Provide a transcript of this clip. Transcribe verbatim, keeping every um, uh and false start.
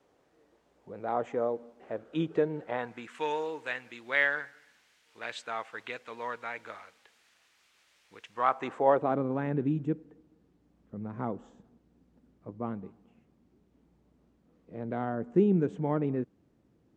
When thou shalt have eaten and be full, then beware, lest thou forget the Lord thy God, which brought thee forth out of the land of Egypt from the house of bondage. And our theme this morning is